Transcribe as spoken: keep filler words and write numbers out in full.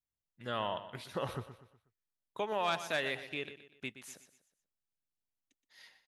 No, no. ¿Cómo vas a elegir pizza?